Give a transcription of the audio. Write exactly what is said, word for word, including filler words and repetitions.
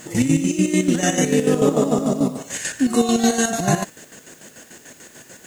Bila yo gula